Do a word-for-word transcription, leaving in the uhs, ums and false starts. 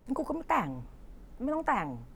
กูก็ไม่แต่งไม่ต้องแต่ง